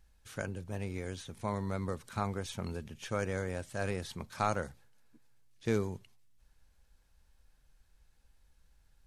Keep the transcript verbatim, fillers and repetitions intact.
a friend of many years, a former member of Congress from the Detroit area, Thaddeus McCotter, to